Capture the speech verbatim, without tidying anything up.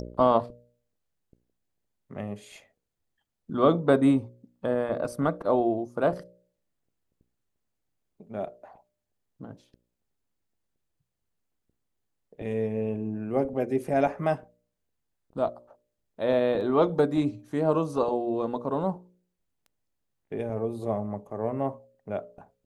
اه ماشي. الوجبة دي آه، أسماك أو فراخ؟ لا. ماشي. آه، الوجبة دي فيها لحمة؟ لا. آه، الوجبة دي فيها رز أو مكرونة؟ فيها رز أو مكرونة؟ لا.